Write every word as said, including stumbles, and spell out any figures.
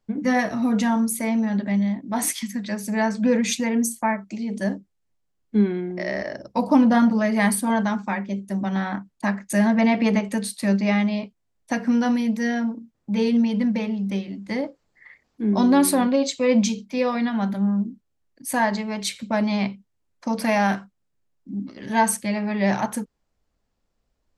Bir de hocam sevmiyordu beni. Basket hocası. Biraz görüşlerimiz farklıydı. Hmm. Ee, o konudan dolayı yani sonradan fark ettim bana taktığını. Beni hep yedekte tutuyordu. Yani takımda mıydım, değil miydim belli değildi. Ondan Hmm. sonra da hiç böyle ciddiye oynamadım. Sadece böyle çıkıp hani potaya rastgele böyle atıp